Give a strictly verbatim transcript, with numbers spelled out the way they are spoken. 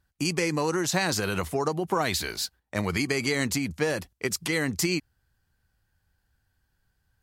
eBay Motors has it at affordable prices. And with eBay Guaranteed Fit, it's guaranteed.